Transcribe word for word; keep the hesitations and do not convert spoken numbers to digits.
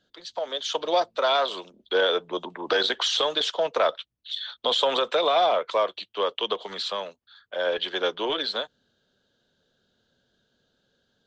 principalmente sobre o atraso é, do, do, da execução desse contrato. Nós fomos até lá, claro que toda a comissão é, de vereadores, né?